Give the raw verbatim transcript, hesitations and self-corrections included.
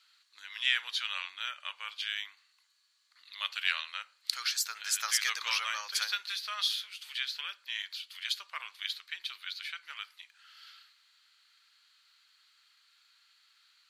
mniej emocjonalne, a bardziej materialne. To już jest ten dystans, kiedy dokonań. Możemy ocenić? To jest ten dystans już dwudziestoletni, czy dwudziestoparu, dwudziestopięciu, dwudziestosiedmioletni.